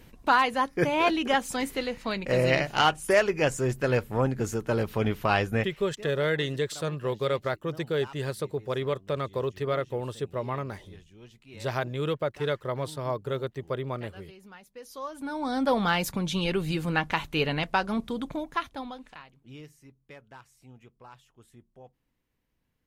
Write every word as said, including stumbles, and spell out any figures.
Faz até ligações telefônicas. É, até ligações telefônicas seu telefone faz, né? Corticosteroid injection रोगर प्राकृतिक इतिहास को परिवर्तन करुथिबार कौनसी प्रमाण नहीं जहाँ न्यूरोपैथीर क्रमशः अग्रगति परि मने हुए. Cada vez mais pessoas não andam mais com dinheiro vivo na carteira, né? Pagam tudo com o cartão bancário. E esse pedacinho de plástico se